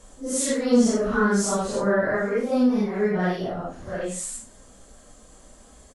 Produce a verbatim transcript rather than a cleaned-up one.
Mister Green took upon himself to order everything and everybody about the place.